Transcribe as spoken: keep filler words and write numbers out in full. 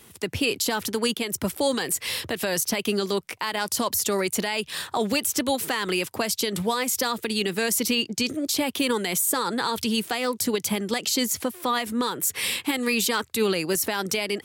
the pitch after the weekend's performance. But first, taking a look at our top story today, a Whitstable family have questioned why staff at a university didn't check in on their son after he failed to attend lectures for five months. Henry Jacques Dooley was found dead in